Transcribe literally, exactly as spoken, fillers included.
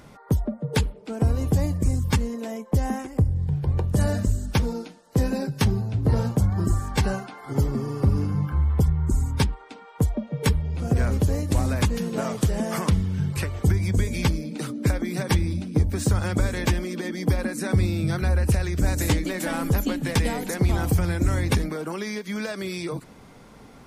But only faith can be like that. Yeah, Wale, love, huh? Okay, Biggie, Biggie, heavy, heavy. If it's something better than me, baby, better tell me. I'm not a telepathic nigga, I'm empathetic. That mean I'm feeling everything, but only if you let me. Okay.